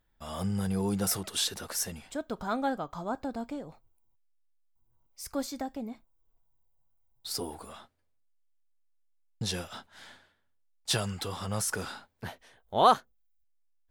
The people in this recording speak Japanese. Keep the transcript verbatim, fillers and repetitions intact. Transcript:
あんなに追い出そうとしてたくせに。ちょっと考えが変わっただけよ。少しだけね。そうか。じゃあちゃんと話すか。おう。